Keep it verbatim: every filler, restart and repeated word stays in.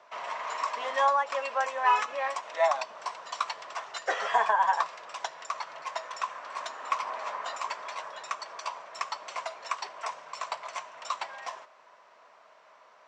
Do you know like everybody around here? Yeah.